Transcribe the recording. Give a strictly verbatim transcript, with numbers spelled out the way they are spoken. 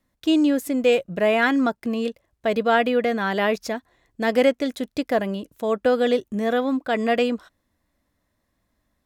വിക്കി ന്യൂസിന്റെ Brian McNeil പരിപാടിയുടെ നാലാഴ്ച, നഗരത്തിൽ ചുറ്റിക്കറങ്ങി ഫോട്ടോകളിൽ നിറവും കണ്ണടയും ഹാജരാക്കി.